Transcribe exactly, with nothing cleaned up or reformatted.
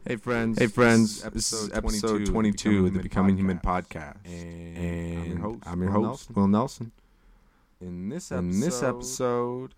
Hey friends, hey friends, this is episode, episode twenty-two of the Becoming Human podcast, and, and I'm your host, I'm your Will, host Nelson. Will Nelson. In this episode, In this episode